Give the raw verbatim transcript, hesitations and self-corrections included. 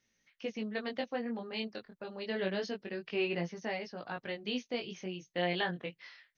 que simplemente fue en el momento, que fue muy doloroso, pero que gracias a eso aprendiste y seguiste adelante.